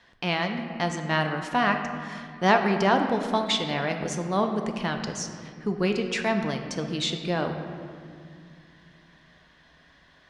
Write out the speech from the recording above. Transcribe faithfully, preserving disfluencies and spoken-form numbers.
And, as a matter of fact, that redoubtable functionary was alone with the Countess, who waited trembling till he should go.